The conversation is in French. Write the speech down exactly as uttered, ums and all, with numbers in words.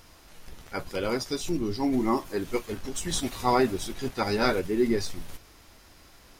Après l'arrestation de Jean Moulin, elle poursuit son travail de secrétariat à la délégation.